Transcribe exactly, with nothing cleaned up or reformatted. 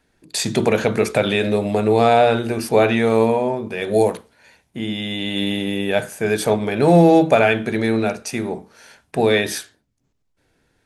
Si tú, por ejemplo, estás leyendo un manual de usuario de Word y accedes a un menú para imprimir un archivo, pues